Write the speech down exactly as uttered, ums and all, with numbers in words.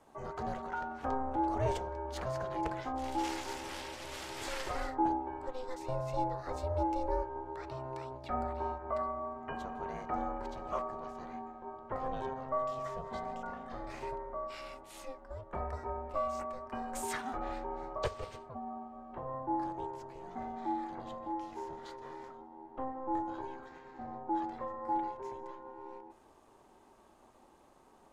なくなるから、これ以上近づかないでくれ。これが先生の初めてのバレンタインチョコレート。チョコレートを口に含まされ、彼女がキスをしてきた。すごい不安定したか。くそ。噛みつくように彼女にキスをした。奪うように肌に食らいついた。